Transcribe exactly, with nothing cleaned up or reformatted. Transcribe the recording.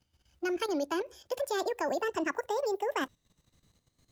Năm hai nghìn không trăm mười tám, Đức Thánh Cha yêu cầu Ủy ban Thần học Quốc tế nghiên cứu và